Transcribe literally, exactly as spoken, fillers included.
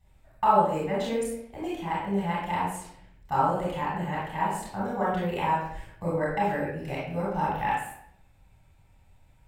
All of the adventures in the Cat in the Hat Cast. Follow the Cat in the Hat Cast on the Wondery app or wherever you get your podcasts.